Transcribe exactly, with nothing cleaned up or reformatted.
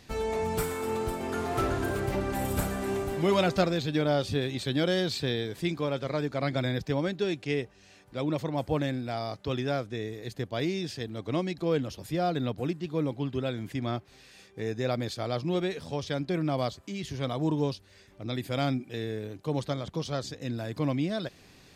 Muy buenas tardes, señoras y señores. Eh, cinco horas de radio que arrancan en este momento y que de alguna forma ponen la actualidad de este país en lo económico, en lo social, en lo político, en lo cultural encima eh, de la mesa. A las nueve, José Antonio Navas y Susana Burgos analizarán eh, cómo están las cosas en la economía.